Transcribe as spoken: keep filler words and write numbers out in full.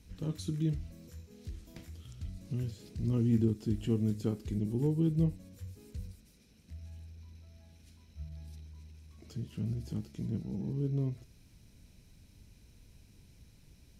Так собі. Ось на відео цієї чорної цятки не було видно. Цієї чорної цятки не було видно.